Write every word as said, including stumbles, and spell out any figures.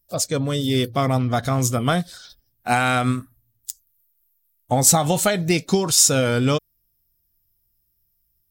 parce que moi, il est pas en vacances demain. Euh, on s'en va faire des courses euh, là.